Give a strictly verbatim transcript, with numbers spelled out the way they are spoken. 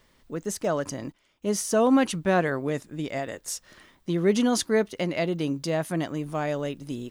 with the skeleton is so much better with the edits. The original script and editing definitely violate the